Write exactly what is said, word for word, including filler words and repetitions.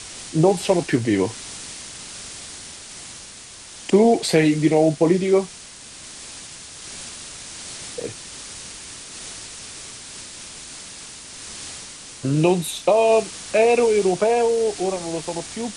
Non sono più vivo. Tu sei di nuovo un politico? Eh, Non so, ero europeo, ora non lo sono più,